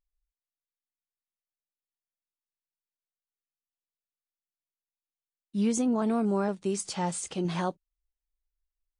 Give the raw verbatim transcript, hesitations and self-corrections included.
Using one or more of these tests can help